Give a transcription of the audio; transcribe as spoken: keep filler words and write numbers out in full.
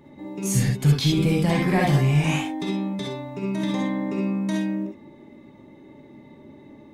ずっと聞いていたいくらいだね。